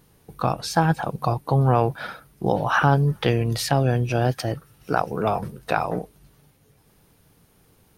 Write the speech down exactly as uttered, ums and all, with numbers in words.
角沙頭角公路禾坑段收養左一隻流浪狗